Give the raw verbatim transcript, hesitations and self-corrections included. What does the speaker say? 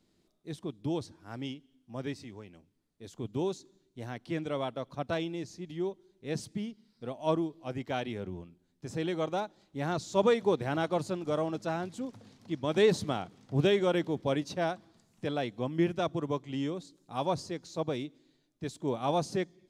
यसको दोष हामी मधेसी होइनौँ, यसको दोष यहाँ केन्द्रबाट खटाइने सिडिओ, एसपी र अरू अधिकारीहरू हुन्। त्यसैले गर्दा यहाँ सबैको ध्यानाकर्षण गराउन चाहन्छु कि मधेसमा हुँदै गरेको परीक्षा त्यसलाई गम्भीरतापूर्वक लियोस्, आवश्यक सबै त्यसको आवश्यक